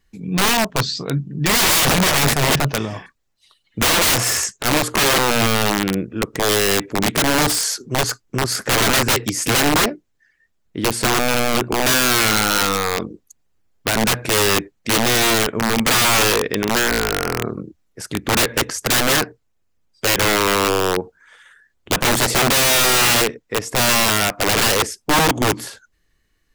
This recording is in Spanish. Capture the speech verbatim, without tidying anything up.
No, pues yo ahorita te lo... Pues, vamos con lo que publican unos, unos, unos canales de Islandia. Ellos son una banda que tiene un nombre en una escritura extraña, pero la pronunciación de esta palabra es Urgut.